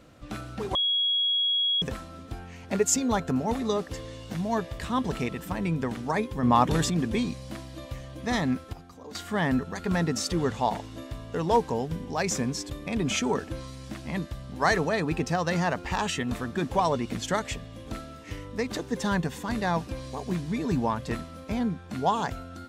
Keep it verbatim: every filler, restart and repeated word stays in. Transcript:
We were and it seemed like the more we looked, the more complicated finding the right remodeler seemed to be. Then, a close friend recommended Stewart Hall. They're local, licensed, and insured. And right away, we could tell they had a passion for good quality construction. They took the time to find out what we really wanted and why.